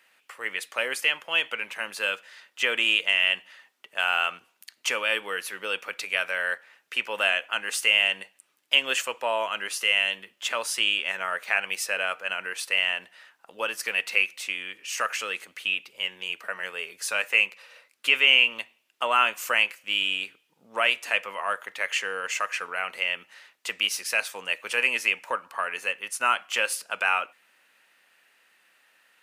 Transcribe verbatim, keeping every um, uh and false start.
previous player standpoint, but in terms of Jody and um, Joe Edwards, we really put together people that understand English football, understand Chelsea and our academy setup, and understand what it's going to take to structurally compete in the Premier League. So I think giving, allowing Frank the right type of architecture or structure around him to be successful, Nick, which I think is the important part, is that it's not just about